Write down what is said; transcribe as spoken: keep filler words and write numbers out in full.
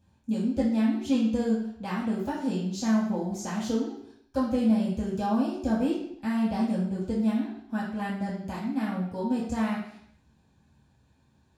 Những tin nhắn riêng tư đã được phát hiện sau vụ xả súng. Công ty này từ chối cho biết ai đã nhận được tin nhắn hoặc là nền tảng nào của Meta.